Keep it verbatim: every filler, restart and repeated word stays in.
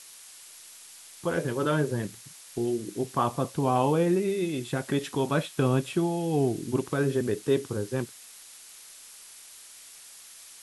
Por exemplo, vou dar um exemplo. O, o Papa atual, ele já criticou bastante o grupo L G B T, por exemplo.